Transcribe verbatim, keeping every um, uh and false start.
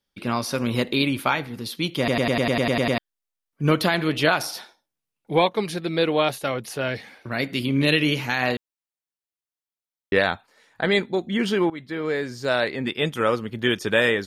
And all of a sudden we hit eighty-five here this weekend. No time to adjust. Welcome to the Midwest, I would say. Right? The humidity has... Yeah. I mean, well, usually what we do is uh, in the intros, and we can do it today, is